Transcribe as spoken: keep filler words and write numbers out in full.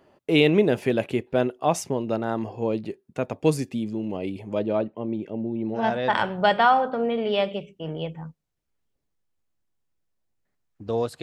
Én mindenféleképpen azt mondanám, hogy tehát a pozitívumai, vagy a, ami amúgy mondani. बताओ तुमने लिया किसके लिए था? दोस्त